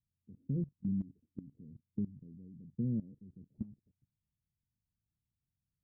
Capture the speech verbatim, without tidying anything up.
The first unique feature is the way the barrel is attached.